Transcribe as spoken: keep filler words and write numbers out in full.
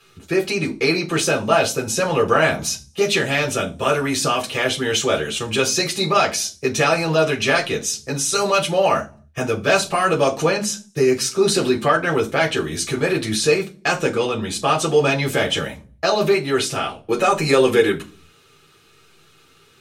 fifty to eighty percent less than similar brands. Get your hands on buttery soft cashmere sweaters from just sixty bucks, Italian leather jackets, and so much more. And the best part about Quince, they exclusively partner with factories committed to safe, ethical, and responsible manufacturing. Elevate your style without the elevated